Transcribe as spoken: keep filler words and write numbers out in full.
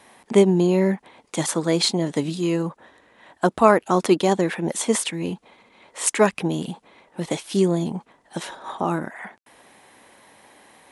the mere desolation of the view, apart altogether from its history, struck me with a feeling of horror.